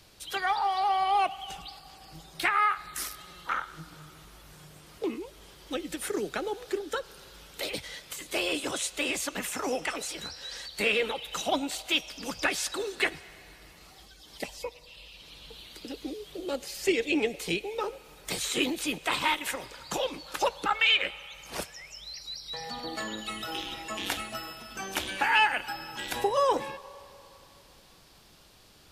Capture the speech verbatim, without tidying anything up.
Stopp! Katt! Mm, vad är det frågan om, grodan? Det, det är just det som är frågan, ser du. Det är något konstigt borta i skogen. Jaså? Man ser ingenting, man. Det syns inte härifrån. Kom, hoppa med! Här! Var?